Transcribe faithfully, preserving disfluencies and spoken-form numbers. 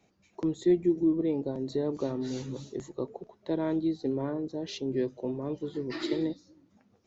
Komisiyo y'Igihugu y'Uburenganzira bwa Muntu ivuga ko kutarangiza imanza hashingiwe ku mpamvu z'ubukene